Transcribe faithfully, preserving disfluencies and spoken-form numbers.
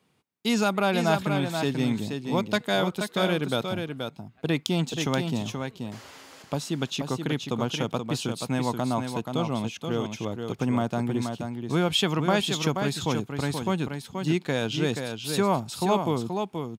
И забрали, и нахрен, забрали все, нахрен деньги. все деньги. Вот такая вот, вот история, такая ребята. история, ребята. Прикиньте, Прикиньте чуваки. чуваки. Спасибо Чико Крипто большое. Подписывайтесь на его канал, кстати, тоже он очень клевый чувак, кто понимает английский. Вы вообще врубаетесь, что происходит? Происходит дикая жесть. Все, схлопают.